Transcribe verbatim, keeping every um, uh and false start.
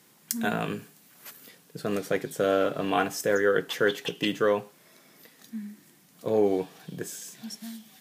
Um, this one looks like it's a, a monastery or a church cathedral. Mm. Oh, this